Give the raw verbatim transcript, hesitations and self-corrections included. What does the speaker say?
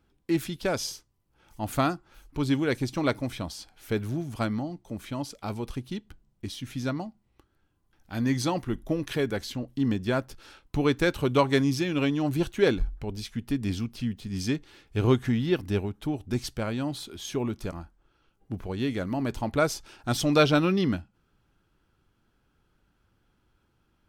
efficace. Enfin, posez-vous la question de la confiance. Faites-vous vraiment confiance à votre équipe et suffisamment ? Un exemple concret d'action immédiate pourrait être d'organiser une réunion virtuelle pour discuter des outils utilisés et recueillir des retours d'expérience sur le terrain. Vous pourriez également mettre en place un sondage anonyme.